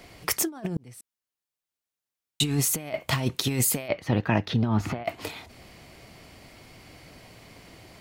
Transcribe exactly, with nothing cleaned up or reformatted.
靴もあるんです。重性、耐久性、それから機能性。